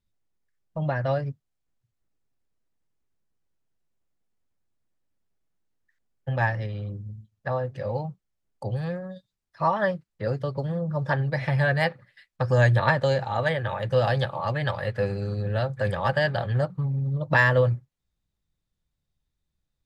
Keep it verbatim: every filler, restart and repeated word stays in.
Ông bà tôi, ông bà thì tôi kiểu cũng khó đấy, kiểu tôi cũng không thân với hai bên hết. Mặc dù hồi nhỏ thì tôi ở với nội, tôi ở nhỏ ở với nội từ lớp từ nhỏ tới tận lớp lớp ba luôn.